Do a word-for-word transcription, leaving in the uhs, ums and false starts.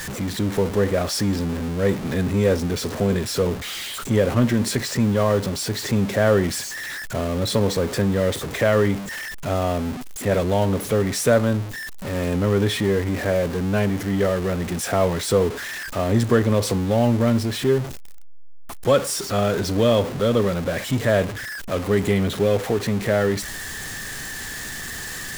He's due for a breakout season, and right, and he hasn't disappointed. So he had one hundred sixteen yards on sixteen carries. Uh, that's almost like ten yards per carry. Um, he had a long of thirty-seven. And remember, this year he had the ninety-three yard run against Howard. So uh, he's breaking off some long runs this year. Butts uh, as well, the other running back, he had a great game as well. fourteen carries,